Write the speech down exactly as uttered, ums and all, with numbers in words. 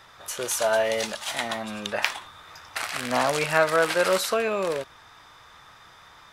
to the side, and now we have our little soil.